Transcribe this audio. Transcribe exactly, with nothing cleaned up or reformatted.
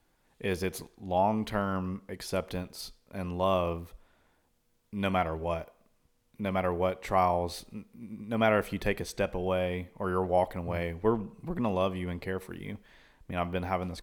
is it's long-term acceptance and love no matter what. No matter what trials, no matter if you take a step away or you're walking away, we're we're going to love you and care for you. I mean, I've been having this